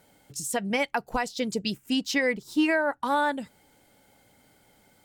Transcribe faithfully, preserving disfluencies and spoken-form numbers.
to submit a question to be featured here on